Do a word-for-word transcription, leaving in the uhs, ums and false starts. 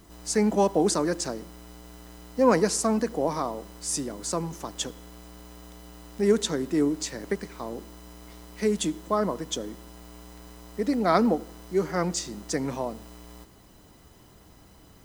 勝過保守一切，因為一生的果效是由心發出。你要除掉邪僻的口，棄絕乖謬的嘴，你的眼目要向前正看。